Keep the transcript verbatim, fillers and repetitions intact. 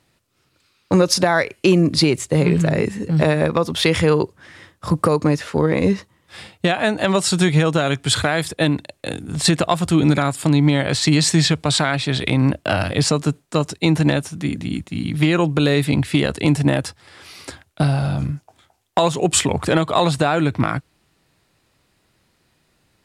Omdat ze daarin zit de hele mm-hmm. tijd. Uh, wat op zich heel goedkoop metafoor is. Ja, en, en wat ze natuurlijk heel duidelijk beschrijft... en uh, er zitten af en toe inderdaad van die meer essayistische passages in... Uh, is dat het dat internet, die, die, die wereldbeleving via het internet... Uh, alles opslokt en ook alles duidelijk maakt.